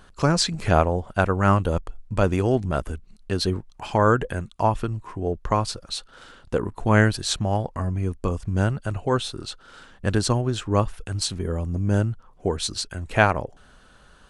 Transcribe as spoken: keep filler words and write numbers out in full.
Classing cattle at a roundup by the old method is a hard and often cruel process that requires a small army of both men and horses, and is always rough and severe on the men, horses, and cattle.